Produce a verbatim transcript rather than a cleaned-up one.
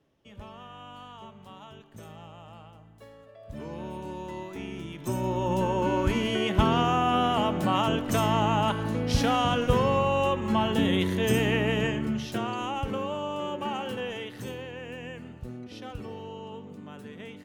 בואי בואי המלכה, שלום עליכם, שלום עליכם, שלום עליכם.